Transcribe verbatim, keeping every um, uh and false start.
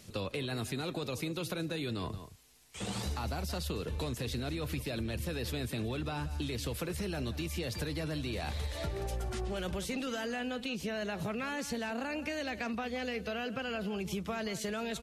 En la Nacional cuatrocientos treinta y uno. Adarsa Sur, concesionario oficial Mercedes-Benz en Huelva, les ofrece la noticia estrella del día. Bueno, pues sin duda la noticia de la jornada es el arranque de la campaña electoral para las municipales. Se lo han